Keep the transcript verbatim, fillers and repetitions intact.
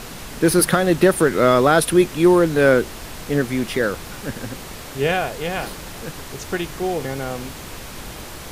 This is kind of different. Uh, last week you were in the interview chair. yeah, yeah. It's pretty cool. And um,